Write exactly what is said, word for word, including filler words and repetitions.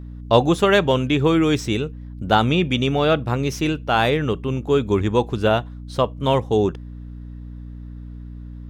অগোচৰে বন্দী হৈ ৰৈছিল দামী বিনিময়ত ভাঙিছিল তাইৰ নতুনকৈ গঢ়িব খোজা স্বপ্নৰ সৌধ